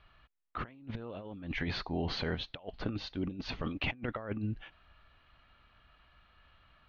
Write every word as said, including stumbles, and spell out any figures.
Craneville Elementary School serves Dalton students from kindergarten